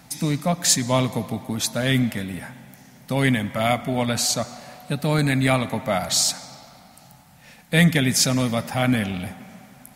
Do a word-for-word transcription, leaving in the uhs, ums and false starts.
istui kaksi valkopukuista enkeliä, toinen pääpuolessa ja toinen jalkopäässä. Enkelit sanoivat hänelle: